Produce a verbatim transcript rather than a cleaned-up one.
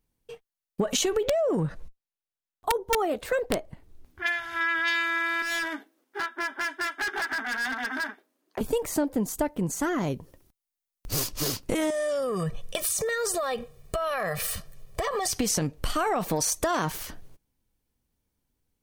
What should we do? Oh boy, a trumpet! I think something's stuck inside. Ooh, it smells like barf. That must be some powerful stuff.